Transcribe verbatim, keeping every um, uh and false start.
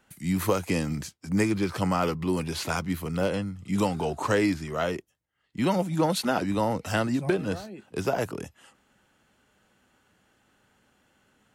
you fucking nigga just come out of the blue and just slap you for nothing, you gonna go crazy, right? You gonna you gonna snap. You gonna handle your business. Right. Exactly.